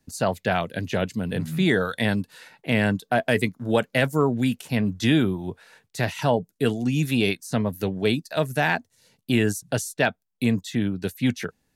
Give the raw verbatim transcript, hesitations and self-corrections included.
self-doubt and judgment and mm-hmm. fear. And and I, I think whatever we can do to help alleviate some of the weight of that is a step into the future.